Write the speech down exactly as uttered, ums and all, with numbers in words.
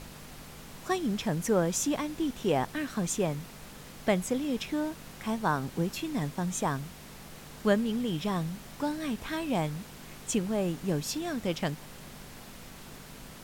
欢迎乘坐西安地铁二号线，本次列车开往潍区南方向。文明礼让，关爱他人，请为有需要的乘